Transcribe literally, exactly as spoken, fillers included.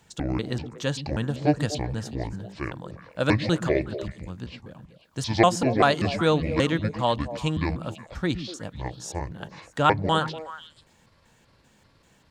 story is just going to focus on this one family, eventually called the people of Israel. This is also why Israel will later be called the kingdom of priests at Mount Sinai. God wants